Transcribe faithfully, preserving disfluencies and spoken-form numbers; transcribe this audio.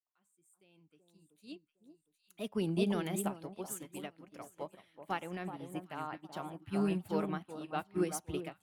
assistente Kiki e quindi non è stato possibile purtroppo fare una visita, diciamo, più informativa, più esplicativa.